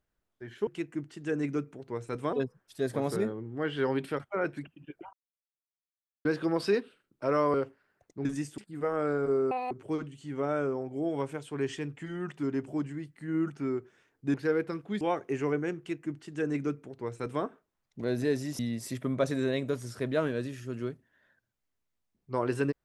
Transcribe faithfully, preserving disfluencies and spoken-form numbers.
C'est chaud. Quelques petites anecdotes pour toi, ça te va? Je te laisse Moi, commencer? ça- moi, j'ai envie de faire ça là, depuis que tu laisses commencer. Alors, euh, donc, des histoires qui va, euh, produits qui va, euh, en gros, on va faire sur les chaînes cultes, les produits cultes. euh, des- ça va être un quiz. Et j'aurai même quelques petites anecdotes pour toi, ça te va? Vas-y, vas-y. Si, si je peux me passer des anecdotes, ce serait bien, mais vas-y, je suis chaud de jouer. Non, les anecdotes.